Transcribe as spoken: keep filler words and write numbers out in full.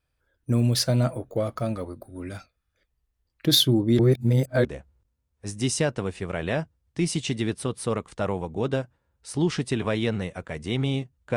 n'omusana okwaka nga bwe gubula. Tusuubira С десятого февраля тысяча девятьсот сорок второго года слушатель военной академии